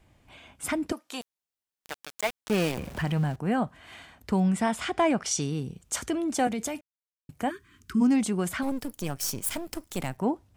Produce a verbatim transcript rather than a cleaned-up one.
산토끼 짧게 발음하고요. 동사 사다 역시 첫 음절을 짧게 하니까 돈을 주고 사온 토끼 역시 산토끼라고